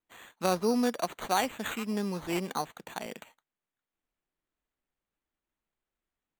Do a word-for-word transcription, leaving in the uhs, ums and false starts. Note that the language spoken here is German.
war somit auf zwei verschiedene Museen aufgeteilt.